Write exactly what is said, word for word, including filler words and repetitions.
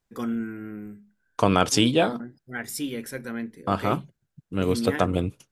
Con, ¿Con arcilla? con, con arcilla, exactamente. Ok, Ajá, me gusta genial. también.